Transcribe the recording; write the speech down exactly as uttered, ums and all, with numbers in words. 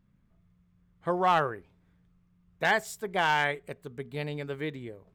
Harari. That's the guy at the beginning of the video.